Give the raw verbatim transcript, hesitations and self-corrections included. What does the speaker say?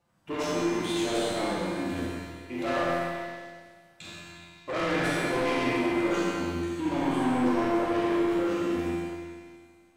то, что вы сейчас станете. Итак, правильное выполнение упражнений.